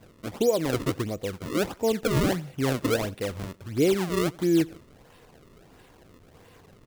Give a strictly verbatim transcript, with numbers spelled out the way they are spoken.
huomioon-sopimatonta uskontoa, jonka jälkeen hän jengiytyy.